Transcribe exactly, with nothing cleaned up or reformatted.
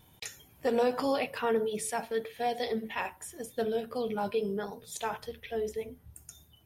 The local economy suffered further impacts as the local logging mill started closing.